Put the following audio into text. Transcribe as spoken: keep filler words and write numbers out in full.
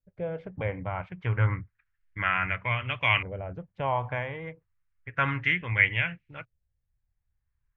cái sức bền và sức chịu đựng, mà nó còn nó còn gọi là giúp cho cái cái tâm trí của mình nhá, nó